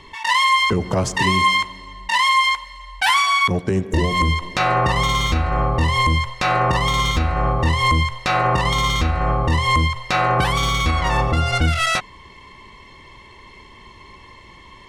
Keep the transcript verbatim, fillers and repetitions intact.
É o Castrinho, não tem como.